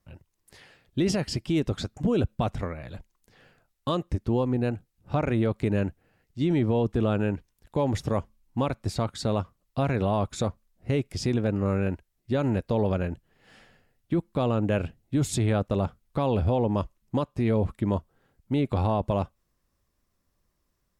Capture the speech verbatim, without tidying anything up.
Lisäksi kiitokset muille patroneille. Antti Tuominen, Harri Jokinen, Jimi Voutilainen, Komstro, Martti Saksala, Ari Laakso, Heikki Silvennoinen, Janne Tolvanen, Jukka Alander, Jussi Hiatala, Kalle Holma, Matti Jouhkimo, Miiko Haapala,